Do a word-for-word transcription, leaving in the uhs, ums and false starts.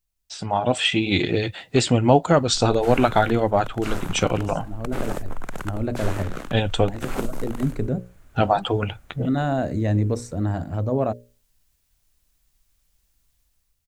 بس ما اعرفش آه، اسم الموقع، بس هدور لك عليه وابعته لك ان شاء بص، الله. انا هقول لك على حاجه انا هقول لك على حاجه ايه انا اتفضل. عايزك تبعت لي اللينك ده. هبعته لك. وانا يعني بص انا هدور